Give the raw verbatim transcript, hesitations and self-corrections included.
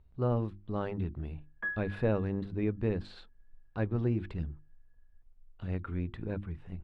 Love blinded me. I fell into the abyss. I believed him. I agreed to everything.